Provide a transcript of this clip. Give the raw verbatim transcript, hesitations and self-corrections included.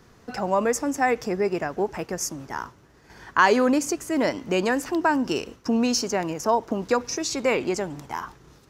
경험을 선사할 계획이라고 밝혔습니다. 아이오닉 식스는 내년 상반기 북미 시장에서 본격 출시될 예정입니다.